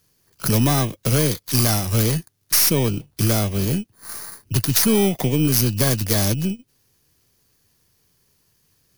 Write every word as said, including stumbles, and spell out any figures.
כלומר, רה לה רה, סול לה רה. בקיצור, קוראים לזה דד גד.